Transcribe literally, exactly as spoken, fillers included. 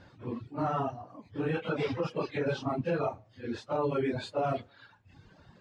un proyecto de impuesto que desmantela el estado de bienestar